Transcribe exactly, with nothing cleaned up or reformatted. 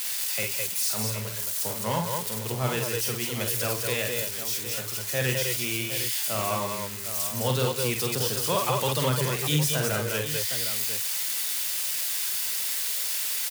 Hej, hej, samozrejme porno. Potom druhá vec je, čo vidíme v telke, akože herečky, um, modelky, toto všetko. A potom akože Instagram, že